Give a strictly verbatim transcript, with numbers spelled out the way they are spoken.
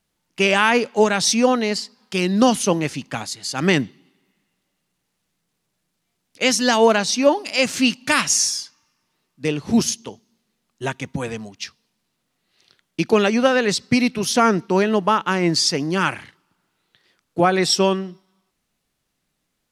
que hay oraciones que no son eficaces. Amén. Es la oración eficaz del justo la que puede mucho. Y con la ayuda del Espíritu Santo, Él nos va a enseñar cuáles son